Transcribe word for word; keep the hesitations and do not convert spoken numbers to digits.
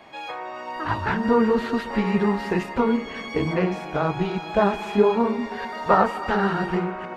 Ahogando los suspiros estoy en esta habitación. Basta de